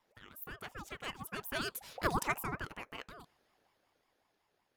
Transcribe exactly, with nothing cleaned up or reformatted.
So definitely check out his website. And he talks all about that.